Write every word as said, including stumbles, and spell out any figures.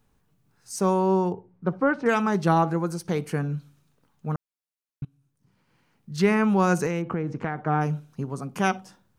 So the first year on my job, there was this patron. When Jim was a crazy cat guy. He wasn't kept.